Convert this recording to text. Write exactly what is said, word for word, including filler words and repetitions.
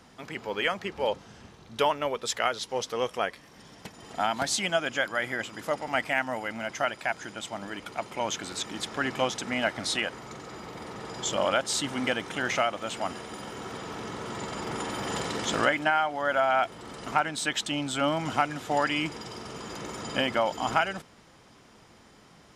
young people. The young people don't know what the skies are supposed to look like. Um, I see another jet right here, so before I put my camera away, I'm going to try to capture this one really up close because it's, it's pretty close to me and I can see it. So let's see if we can get a clear shot of this one. So right now we're at uh, one hundred sixteen zoom, one hundred forty, there you go, one hundred